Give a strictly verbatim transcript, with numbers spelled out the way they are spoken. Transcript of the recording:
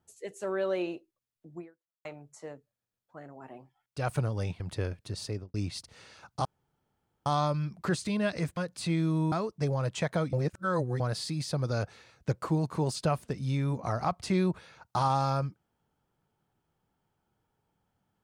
It's a really weird time to plan a wedding. Definitely, to to say the least. Uh, um, Christina, if want to out, they want to check out with her, or we want to see some of the the cool, cool stuff that you are up to. Um,